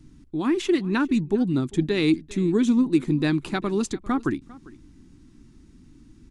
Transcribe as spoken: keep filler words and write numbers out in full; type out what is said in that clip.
Why should it not be bold enough today to resolutely condemn capitalistic property?